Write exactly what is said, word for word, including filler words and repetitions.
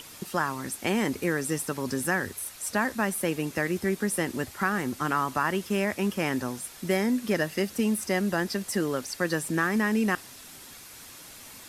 flowers, and irresistible desserts. Start by saving thirty-three percent with Prime on all body care and candles. Then get a fifteen stem bunch of tulips for just nine ninety-nine.